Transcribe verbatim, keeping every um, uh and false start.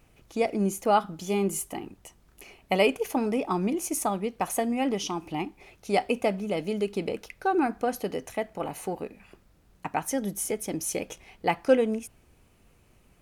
qui a une histoire bien distincte. Elle a été fondée en mille six cent huit par Samuel de Champlain, qui a établi la ville de Québec comme un poste de traite pour la fourrure. À partir du dix-septième siècle, la colonie